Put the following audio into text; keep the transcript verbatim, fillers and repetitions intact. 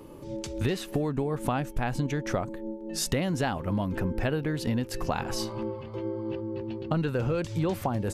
This four-door, five-passenger truck stands out among competitors in its class. Under the hood, you'll find a